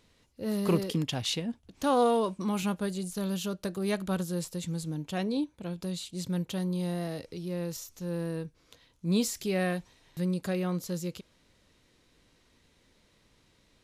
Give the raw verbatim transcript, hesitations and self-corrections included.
w krótkim czasie? To można powiedzieć zależy od tego, jak bardzo jesteśmy zmęczeni, prawda? Jeśli zmęczenie jest niskie, wynikające z jakiegoś